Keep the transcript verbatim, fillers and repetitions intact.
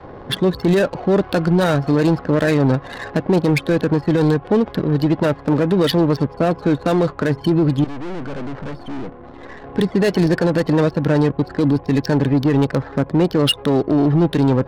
Шло в селе Хортогна Заларинского района. Отметим, что этот населенный пункт в две тысячи девятнадцатом году вошел в ассоциацию самых красивых деревень и городов России. Председатель Законодательного собрания Иркутской области Александр Ведерников отметил, что у внутреннего